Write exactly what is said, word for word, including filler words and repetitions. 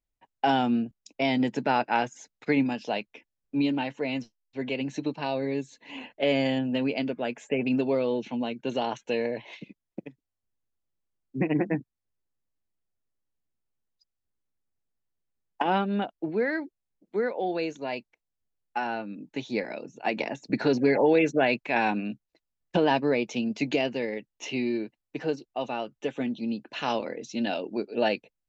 Um, and it's about us pretty much like me and my friends were getting superpowers, and then we end up like saving the world from like disaster. Um, we're we're always like um the heroes, I guess, because we're always like um collaborating together to because of our different unique powers, you know. We're like